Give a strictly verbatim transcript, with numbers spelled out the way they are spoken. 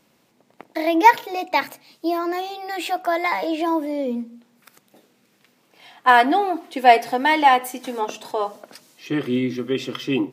Regarde les tartes, il y en a une au chocolat et j'en veux une. Ah non, tu vas être malade si tu manges trop. Chérie, je vais chercher une